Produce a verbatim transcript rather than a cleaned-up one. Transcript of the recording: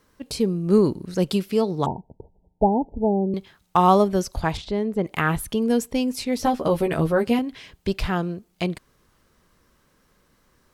to move, like you feel lost. That's when all of those questions and asking those things to yourself over and over again become and